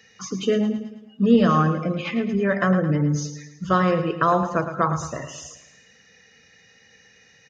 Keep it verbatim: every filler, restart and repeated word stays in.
oxygen, neon, and heavier elements via the alpha process.